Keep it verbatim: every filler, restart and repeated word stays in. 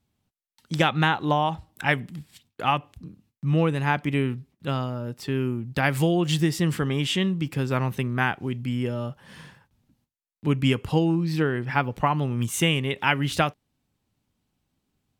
you got Matt Law. I, I'm more than happy to uh, to divulge this information because I don't think Matt would be uh, would be opposed or have a problem with me saying it. I reached out